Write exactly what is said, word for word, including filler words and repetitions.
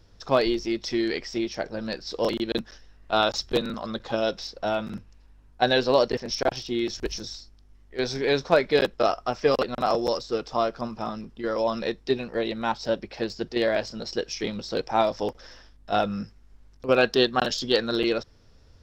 it's quite easy to exceed track limits or even uh, spin on the curbs. Um, and there's a lot of different strategies, which was it was it was quite good. But I feel like no matter what sort of tire compound you're on, it didn't really matter because the D R S and the slipstream was so powerful. Um, but I did manage to get in the lead.